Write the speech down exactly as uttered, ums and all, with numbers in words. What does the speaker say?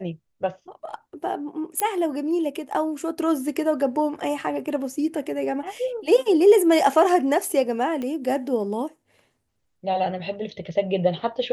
بس. ب- سهله وجميله كده، او شويه رز كده وجنبهم اي حاجه كده بسيطه كده يا جماعه. ليه ليه لازم افرهد نفسي يا جماعه؟ ليه بجد والله. لا لا، انا بحب الافتكاسات جدا، حتى